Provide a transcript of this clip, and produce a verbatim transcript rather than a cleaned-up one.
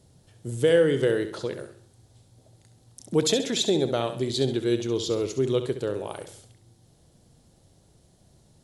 Very, very clear. What's interesting about these individuals, though, as we look at their life,